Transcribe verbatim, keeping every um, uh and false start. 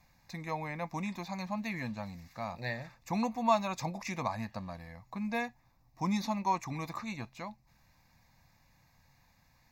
같은 경우에는 본인도 상임 선대위원장이니까 네. 종로뿐만 아니라 전국 지휘도 많이 했단 말이에요. 근데 본인 선거 종로도 크게 이겼죠?